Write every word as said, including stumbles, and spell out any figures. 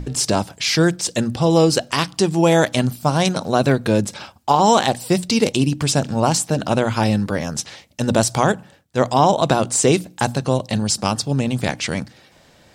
stuff, shirts and polos, activewear, and fine leather goods, all at fifty to eighty percent less than other high-end brands. And the best part? They're all about safe, ethical, and responsible manufacturing.